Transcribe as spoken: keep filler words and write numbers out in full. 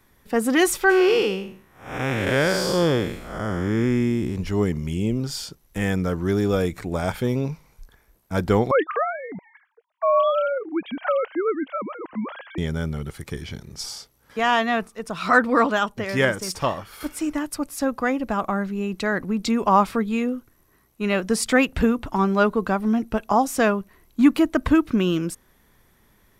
as it is for me. I enjoy memes, and I really like laughing. I don't like crying, uh, which is how I feel every time I open my C N N notifications. Yeah, I know. It's, it's a hard world out there. Yeah, it's tough. But see, that's what's so great about R V A Dirt. We do offer you, you know, the straight poop on local government, but also you get the poop memes.